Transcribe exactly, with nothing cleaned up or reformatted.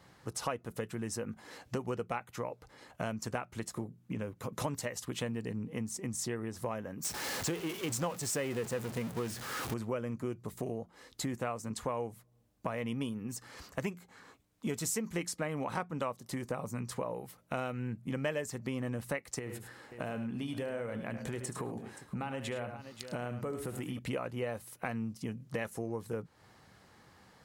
the type of federalism that were the backdrop um, to that political, you know, co- contest, which ended in, in, in serious violence. So it, it's not to say that everything was, was well and good before two thousand twelve by any means. I think, you know, to simply explain what happened after two thousand twelve, um, you know, Meles had been an effective um, leader and, and political manager, um, both of the E P R D F and, you know, therefore of the